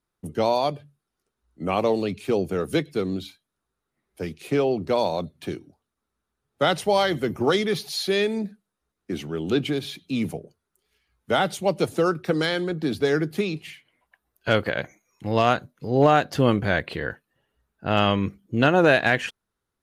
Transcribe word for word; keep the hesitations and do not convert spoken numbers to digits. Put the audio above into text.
God not only kill their victims, they kill God too. That's why the greatest sin is religious evil. That's what the third commandment is there to teach. Okay. A lot, lot to unpack here. Um, none of that actually